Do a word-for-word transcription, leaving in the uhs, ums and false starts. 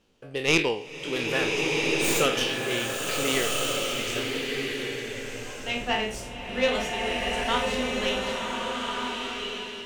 been able to invent such a clear example. I think that it's realistically, it's not too late